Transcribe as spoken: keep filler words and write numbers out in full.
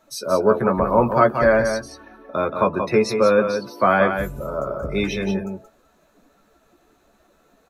uh, working on my own podcast uh, called The Taste Buds, five uh, Asian